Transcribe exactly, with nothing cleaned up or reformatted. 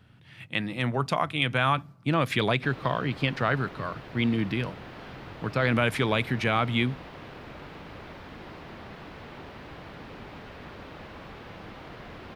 And and we're talking about, you know, if you like your car, you can't drive your car. Green New Deal. We're talking about if you like your job, you